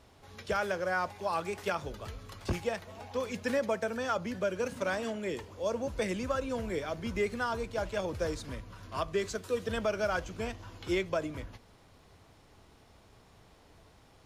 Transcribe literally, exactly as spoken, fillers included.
क्या लग रहा है आपको आगे क्या होगा, ठीक है। तो इतने बटर में अभी बर्गर फ्राई होंगे और वो पहली बार ही होंगे। अभी देखना आगे क्या क्या होता है इसमें। आप देख सकते हो इतने बर्गर आ चुके हैं एक बारी में।